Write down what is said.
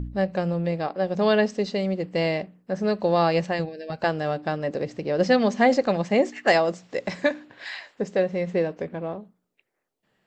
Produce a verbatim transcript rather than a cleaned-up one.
なんかあの目が、なんか友達と一緒に見てて、その子は、いや、最後までわかんないわかんないとかしてきて、私はもう最初からもう先生だよ、つって。そしたら先生だったから。